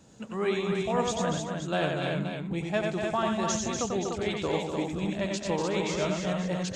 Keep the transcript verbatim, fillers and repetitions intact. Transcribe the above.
Reinforcement learning, we have to find a suitable trade-off between exploration and exploration.